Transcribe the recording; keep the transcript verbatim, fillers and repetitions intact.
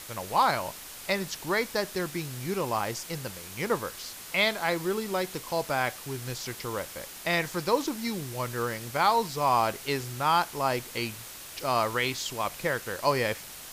in a while, and it's great that they're being utilized in the main universe. And I really like the callback with Mister Terrific. And for those of you wondering, Val Zod is not like a uh, race swap character. Oh yeah, if,